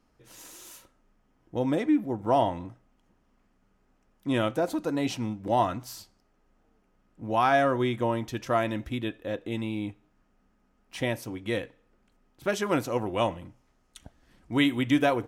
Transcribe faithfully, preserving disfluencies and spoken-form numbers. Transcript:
Well, maybe we're wrong. You know, if that's what the nation wants, why are we going to try and impede it at any chance that we get? Especially when it's overwhelming. We we do that with